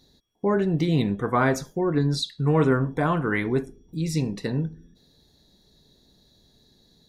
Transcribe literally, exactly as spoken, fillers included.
Hordern Dean provides Hordern's northern boundary with Easington,